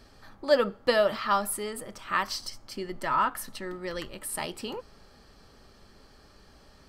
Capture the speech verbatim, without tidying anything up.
Little boat houses attached to the docks, which are really exciting.